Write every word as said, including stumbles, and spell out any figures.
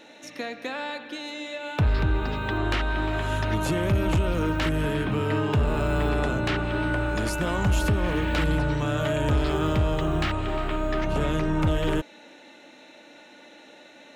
Где же ты была? Не знал, что ты моя. Я не